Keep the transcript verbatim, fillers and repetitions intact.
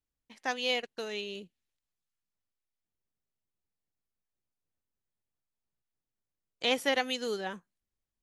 está abierto y esa era mi duda.